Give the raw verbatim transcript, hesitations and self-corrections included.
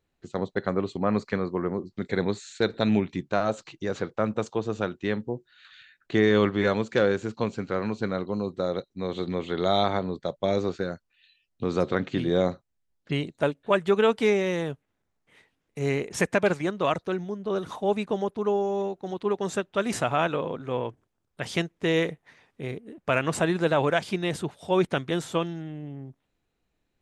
que estamos pecando los humanos, que nos volvemos, queremos ser tan multitask y hacer tantas cosas al tiempo, que olvidamos que a veces concentrarnos en algo nos da, nos, nos relaja, nos da paz, o sea, nos da Sí, tranquilidad. sí, tal cual. Yo creo que eh, se está perdiendo harto el mundo del hobby como tú lo, como tú lo conceptualizas, ¿ah? Lo- lo- la gente, eh, para no salir de la vorágine, sus hobbies también son